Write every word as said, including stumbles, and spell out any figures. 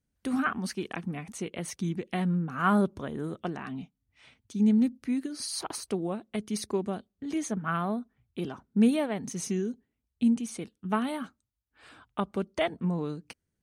Du har måske lagt mærke til, at skibe er meget brede og lange. De er nemlig bygget så store, at de skubber lige så meget eller mere vand til side, end de selv vejer. Og på den måde